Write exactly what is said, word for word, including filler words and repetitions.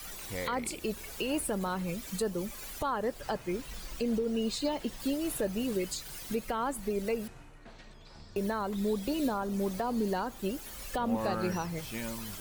ਅੱਜ ਇੱਕ ਇਹ ਸਮਾਂ ਹੈ ਜਦੋਂ ਭਾਰਤ ਅਤੇ ਇੰਡੋਨੇਸ਼ੀਆ ਇੱਕੀਵੀਂ ਸਦੀ ਵਿੱਚ ਵਿਕਾਸ ਦੇ ਲਈ ਨਾਲ ਮੋਢੇ ਨਾਲ ਮੋਢਾ ਮਿਲਾ ਕੇ ਕੰਮ ਕਰ ਰਿਹਾ ਹੈ।